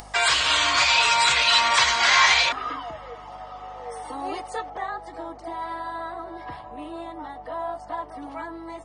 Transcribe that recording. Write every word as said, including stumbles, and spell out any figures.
So it's about to go down. Me and my girls about to run this